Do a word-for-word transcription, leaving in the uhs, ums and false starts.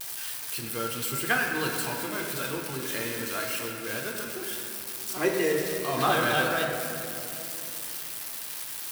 Convergence, which we can't really talk about because I don't believe any of us actually read it, did we? I did. Oh, I read it. I read it.